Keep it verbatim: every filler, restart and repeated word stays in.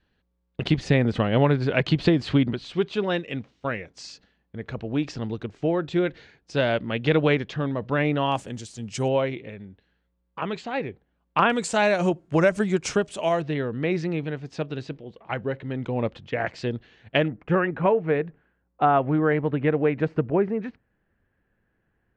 I keep saying this wrong. I wanted to, I keep saying Sweden, but Switzerland and France in a couple weeks, and I'm looking forward to it. It's uh, my getaway to turn my brain off and just enjoy, and I'm excited. I'm excited. I hope whatever your trips are, they are amazing, even if it's something as simple as I recommend going up to Jackson. And during COVID, uh, we were able to get away, just the boys, and just